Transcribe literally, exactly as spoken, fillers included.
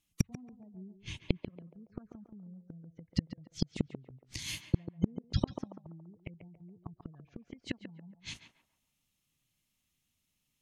point évalué et perdu soixante et onze dans le secteur situé. La D trois cent deux est barrée entre la chaussée sur Marne